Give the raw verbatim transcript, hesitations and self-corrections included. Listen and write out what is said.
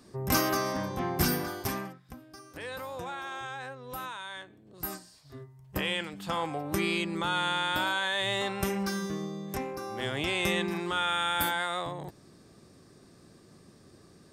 Little white lines in a tumbleweed mine, million miles.